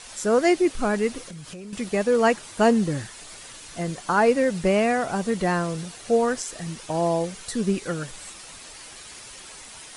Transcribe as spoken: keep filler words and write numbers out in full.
So they departed and came together like thunder, and either bare other down, horse and all, to the earth.